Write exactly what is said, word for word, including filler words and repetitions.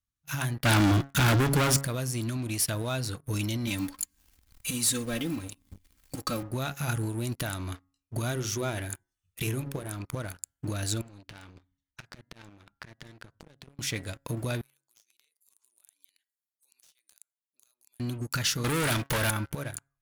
Entaama ahabwokuba zikaba ziine omuriisa waazo oine n'embwa. Eizooba rimwe gukagwa aha ruhu rw'entaama gwarujwara reero mpora mpora gwaza omu ntaama. Akataama katandika kukuratira omushega ogwabaire gujwire oruhu rwa nyina. Omushega gwaguma nigukashorora mpora mpora